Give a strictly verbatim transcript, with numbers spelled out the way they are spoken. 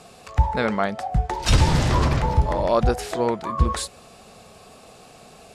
Never mind. Oh, that float, it looks